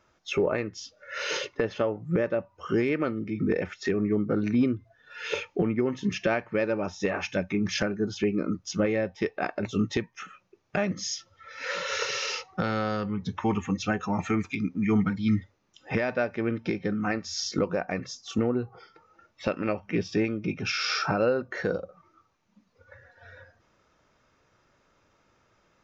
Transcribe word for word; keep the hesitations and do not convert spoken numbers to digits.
zwei eins. Der S V Werder Bremen gegen der F C Union Berlin. Union sind stark, Werder war sehr stark gegen Schalke, deswegen ein Zweier, also ein Tipp eins. Äh, mit der Quote von zwei Komma fünf gegen Union Berlin. Hertha gewinnt gegen Mainz locker eins zu null. Das hat man auch gesehen gegen Schalke.